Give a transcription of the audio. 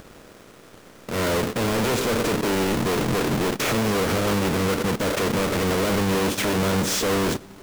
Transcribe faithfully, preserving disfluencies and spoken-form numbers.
Right, and I just looked at the, the, the, the ten-year home, you've been looking at Duct Tape Marketing, eleven years, three months, so is